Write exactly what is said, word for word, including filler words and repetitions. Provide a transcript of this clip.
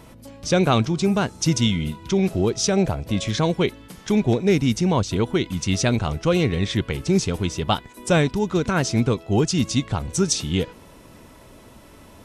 香港驻京办积极与中国香港地区商会、中国内地经贸协会以及香港专业人士北京协会协办，在多个大型的国际及港资企业